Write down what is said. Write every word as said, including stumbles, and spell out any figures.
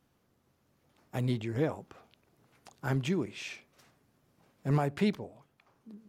I need your help. I'm Jewish. And my people,